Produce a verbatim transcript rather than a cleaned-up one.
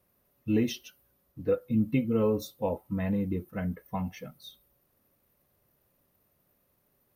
List the integrals of many different functions.